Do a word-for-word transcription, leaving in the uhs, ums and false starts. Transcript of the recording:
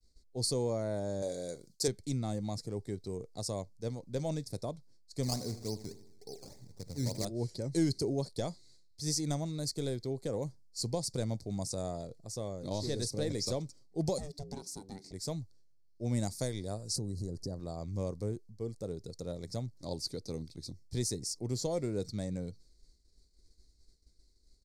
Och så eh, typ innan man skulle åka ut och alltså den var, den var nytvättad. Skulle man ut och, och, ut och åka. Ut och åka. Precis innan man skulle ut och åka då, så bara sprayar man på massa alltså ja, kedjespray liksom och bara ut och brassa liksom. Och mina fälgar såg helt jävla mörbultar ut efter det liksom. Allt skvätter runt liksom. Precis. Och då sa du det till mig nu.